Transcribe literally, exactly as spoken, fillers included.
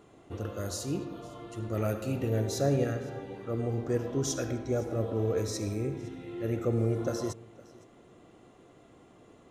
terkasih, jumpa lagi dengan saya Romo Hubertus Aditya Prabowo S Y dari komunitas